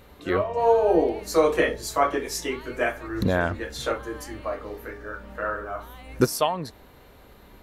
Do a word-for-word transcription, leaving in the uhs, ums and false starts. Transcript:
Yo! So, okay, just fucking escape the death room yeah. and get shoved into by Goldfinger. Fair enough. The song's